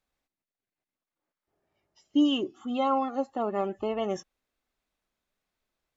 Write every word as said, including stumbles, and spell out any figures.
Sí, fui a un restaurante venezolano